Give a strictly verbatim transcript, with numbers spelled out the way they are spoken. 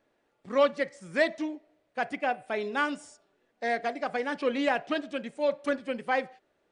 projects zetu katika finance eh, katika financial year twenty twenty-four twenty twenty-five